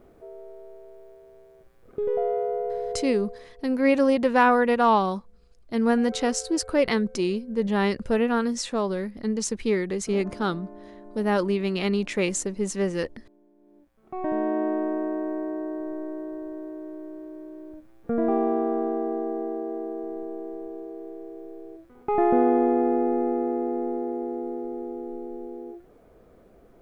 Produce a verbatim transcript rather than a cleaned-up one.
two, and greedily devoured it all. And when the chest was quite empty, the giant put it on his shoulder and disappeared as he had come, without leaving any trace of his visit.